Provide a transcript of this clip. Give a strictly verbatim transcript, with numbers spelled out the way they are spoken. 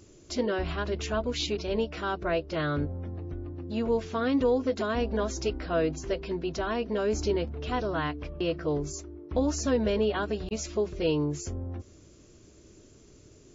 to know how to troubleshoot any car breakdown. You will find all the diagnostic codes that can be diagnosed in a Cadillac vehicles. Also many other useful things.